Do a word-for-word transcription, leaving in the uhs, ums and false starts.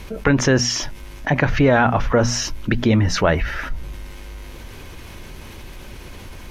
Princess Agafia of Rus became his wife.